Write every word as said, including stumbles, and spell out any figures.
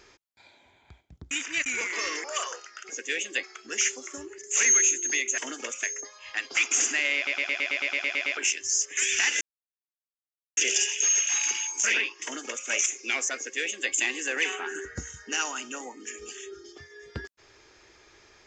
Whoa! Situation thing. Wish fulfillment? Three wishes to be exact. One of those things. And snake wishes. That's it. Three. One of those places. No substitutions. Exchanges are refund. Now I know I'm dreaming.